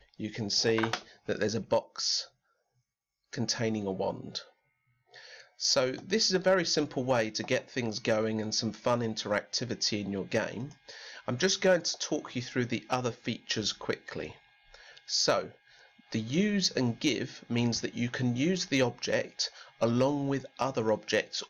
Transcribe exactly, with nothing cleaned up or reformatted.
you can see that there's a box containing a wand. So this is a very simple way to get things going and some fun interactivity in your game. I'm just going to talk you through the other features quickly. So the use and give means that you can use the object along with other objects